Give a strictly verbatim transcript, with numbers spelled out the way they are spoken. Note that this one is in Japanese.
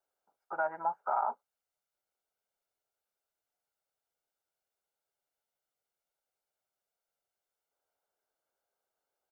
作られますか？